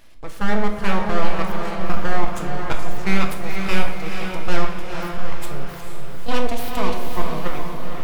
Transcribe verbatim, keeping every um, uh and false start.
He understood.